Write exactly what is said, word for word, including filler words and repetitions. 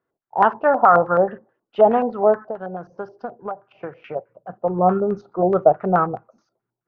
After Harvard, Jennings worked at an assistant lectureship at the London School of Economics.